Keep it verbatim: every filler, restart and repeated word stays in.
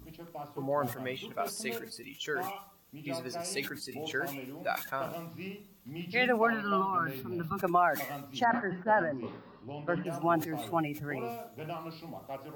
For more information about Sacred City Church, please visit sacred city church dot com. Hear the word of the Lord from the book of Mark, chapter seven, verses one through twenty-three.